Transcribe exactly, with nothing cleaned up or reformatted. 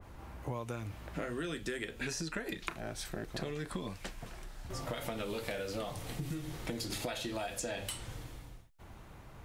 Well done. I really dig it. This is great. Yeah, that's very cool. Totally cool. It's quite fun to look at as well. Thanks with flashy lights, eh?